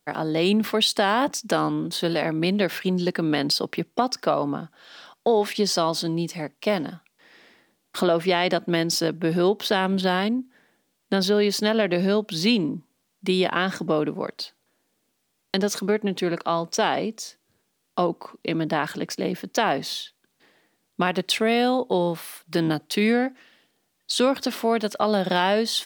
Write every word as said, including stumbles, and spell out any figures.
er alleen voor staat, dan zullen er minder vriendelijke mensen op je pad komen. Of je zal ze niet herkennen. Geloof jij dat mensen behulpzaam zijn, dan zul je sneller de hulp zien die je aangeboden wordt. En dat gebeurt natuurlijk altijd, ook in mijn dagelijks leven thuis. Maar de trail of de natuur zorgt ervoor dat alle ruis